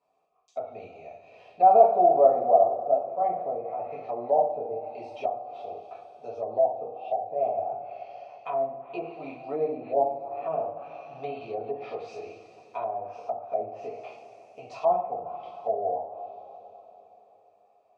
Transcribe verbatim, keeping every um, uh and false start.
of media. Now that's all very well, but frankly I think a lot of it is just talk. There's a lot of hot air, and if we really want to have media literacy as a basic entitlement for